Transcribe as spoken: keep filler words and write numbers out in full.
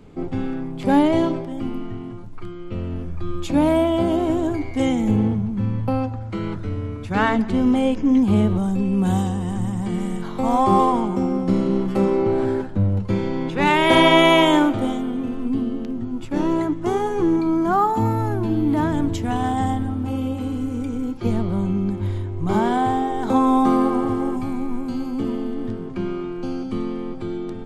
Tramping, tramping, trying to make heaven my home. Tramping, tramping, Lord, I'm trying to make heaven my home.